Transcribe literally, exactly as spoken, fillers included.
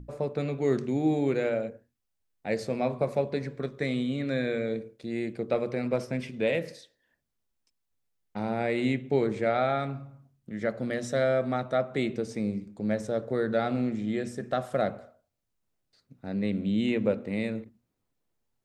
faltando gordura, aí somava com a falta de proteína, que, que eu tava tendo bastante déficit. Aí, pô, já já começa a matar peito, assim, começa a acordar num dia, você tá fraco. Anemia batendo.